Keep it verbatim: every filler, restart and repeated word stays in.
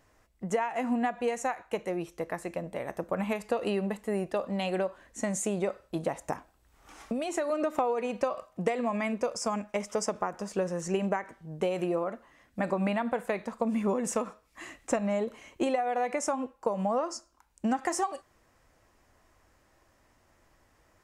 ya es una pieza que te viste casi que entera. Te pones esto y un vestidito negro sencillo y ya está. Mi segundo favorito del momento son estos zapatos, los Slingback de Dior. Me combinan perfectos con mi bolso Chanel y la verdad que son cómodos. No es que son